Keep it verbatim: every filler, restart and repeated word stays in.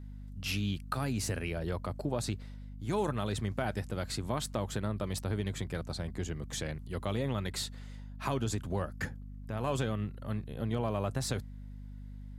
G. Kaiseria, joka kuvasi journalismin päätehtäväksi vastauksen antamista hyvin yksinkertaiseen kysymykseen, joka oli englanniksi How does it work? Tämä lause on, on, on jollain lailla tässä